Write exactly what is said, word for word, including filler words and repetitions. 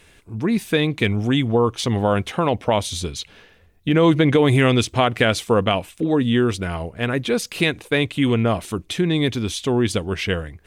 rethink and rework some of our internal processes. You know, we've been going here on this podcast for about four years now, and I just can't thank you enough for tuning into the stories that we're sharing.